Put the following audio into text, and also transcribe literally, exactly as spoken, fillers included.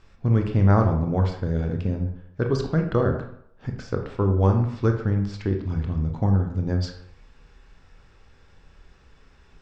When we came out on the Morskaya again, it was quite dark, except for one flickering streetlight on the corner of the Nevsky.